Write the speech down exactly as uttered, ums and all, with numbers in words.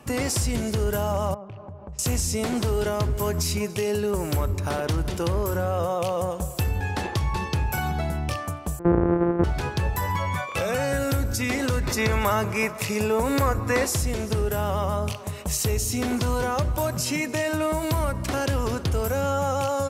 ते सिंदूर से सिंदूर पोछि देलु मथारु तोर लुचि लुचि मागी थिलु मते सिंदूर से सिंदूर पोछि देलु मथारु तोर।